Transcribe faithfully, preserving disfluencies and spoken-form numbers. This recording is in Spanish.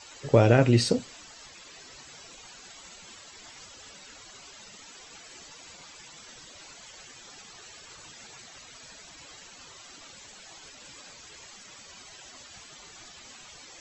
Cuadrar, ¿listo?